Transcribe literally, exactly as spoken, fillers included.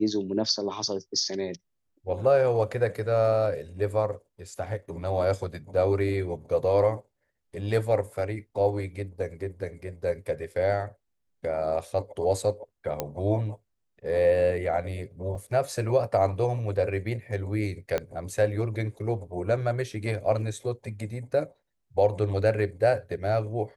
التركيز والمنافسه اللي حصلت في السنه دي. والله هو كده كده الليفر يستحق ان هو ياخد الدوري وبجدارة. الليفر فريق قوي جدا جدا جدا، كدفاع، كخط وسط، كهجوم. آه يعني وفي نفس الوقت عندهم مدربين حلوين، كان امثال يورجن كلوب، ولما مشي جه ارن سلوت الجديد ده، برضه المدرب ده دماغه